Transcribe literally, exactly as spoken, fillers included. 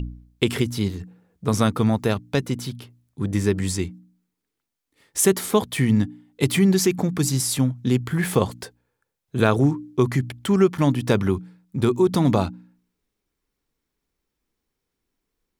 écrit-il dans un commentaire pathétique ou désabusé. Cette fortune est une de ses compositions les plus fortes. La roue occupe tout le plan du tableau, de haut en bas.